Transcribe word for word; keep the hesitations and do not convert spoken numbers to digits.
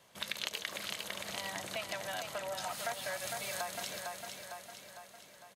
And I think I'm going to put a little more pressure to see if I can, see if I can, see if I can.